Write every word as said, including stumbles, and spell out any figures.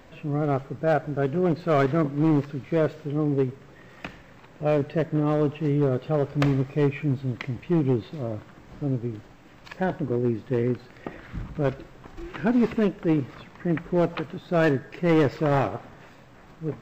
right off the bat, and by doing so, I don't mean to suggest that only biotechnology, uh, telecommunications, and computers are going to be patentable these days. But how do you think the Supreme Court that decided K S R would